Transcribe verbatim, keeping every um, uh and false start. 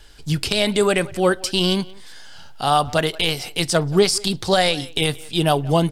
You can do it in fourteen, uh, but it, it, it's a risky play if, you know, one